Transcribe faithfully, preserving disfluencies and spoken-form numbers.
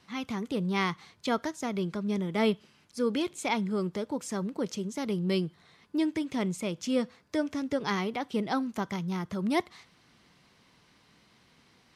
hai tháng tiền nhà cho các gia đình công nhân ở đây, dù biết sẽ ảnh hưởng tới cuộc sống của chính gia đình mình. Nhưng tinh thần sẻ chia, tương thân tương ái đã khiến ông và cả nhà thống nhất